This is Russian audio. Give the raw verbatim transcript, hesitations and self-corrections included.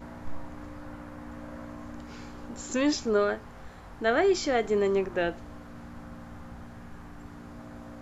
смешно давай еще один анекдот